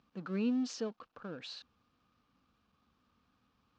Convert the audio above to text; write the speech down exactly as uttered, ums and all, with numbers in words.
The green silk purse.